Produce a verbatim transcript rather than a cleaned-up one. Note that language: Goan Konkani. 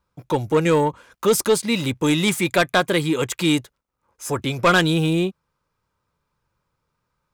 कंपन्यो कसकसली लिपयल्ली फी काडटात रे हीं अचकीत. फटिंगपणां न्ही हीं?